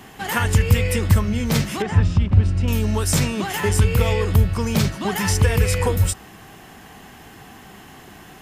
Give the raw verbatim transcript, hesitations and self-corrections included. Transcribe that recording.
Contradicting communion, it's a sheepish team. What's seen is a gullible gleam with these status quo.